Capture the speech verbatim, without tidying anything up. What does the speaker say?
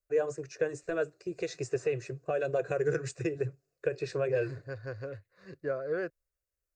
yağmasını küçükken istemezdim ki keşke isteseymişim. Halen daha kar görmüş değilim. Kaç yaşıma geldim. Ya evet.